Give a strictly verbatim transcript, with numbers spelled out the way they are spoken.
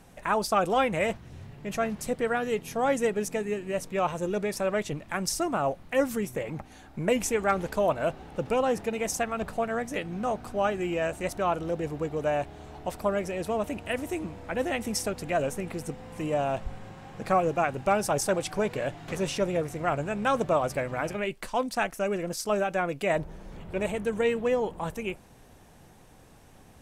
outside line here and try and tip it around. It tries it, but it's the, the S B R has a little bit of acceleration, and somehow everything makes it around the corner. The Burlai is going to get sent around the corner exit. Not quite. The, uh, the S B R had a little bit of a wiggle there off corner exit as well. I think everything, I don't think anything's stuck together. I think because the the, uh, the car at the back, the bounce side is so much quicker, it's just shoving everything around. And then now the Burlai's going around. It's going to make contact though. They're going to slow that down again. Going to hit the rear wheel. I think it